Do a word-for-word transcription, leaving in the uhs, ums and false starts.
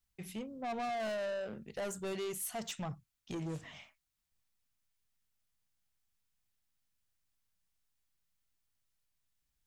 bir film ama biraz böyle saçma geliyor.